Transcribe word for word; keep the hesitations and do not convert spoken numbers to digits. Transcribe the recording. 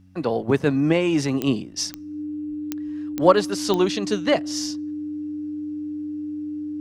handle with amazing ease. What is the solution to this?